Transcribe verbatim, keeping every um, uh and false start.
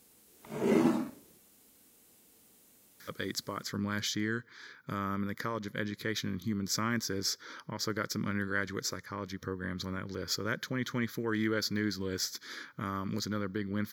Up eight spots from last year. Um, and the College of Education and Human Sciences also got some undergraduate psychology programs on that list. So that twenty twenty-four U S News list um, was another big win